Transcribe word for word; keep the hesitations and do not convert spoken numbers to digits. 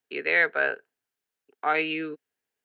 you there, but are you